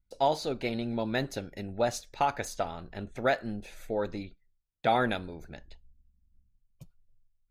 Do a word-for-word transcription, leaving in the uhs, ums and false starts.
also gaining momentum in West Pakistan and threatened for the Dharna movement.